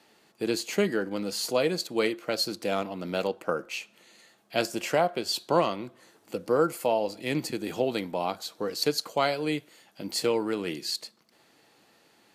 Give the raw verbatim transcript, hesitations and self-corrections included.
It is triggered when the slightest weight presses down on the metal perch. As the trap is sprung, the bird falls into the holding box where it sits quietly until released.